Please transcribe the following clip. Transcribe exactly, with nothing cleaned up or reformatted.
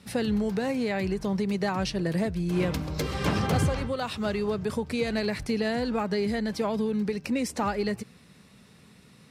فالمبايع لتنظيم داعش الإرهابي. الصليب الأحمر يوبخ كيان الاحتلال بعد إهانة عضو بالكنيست عائلة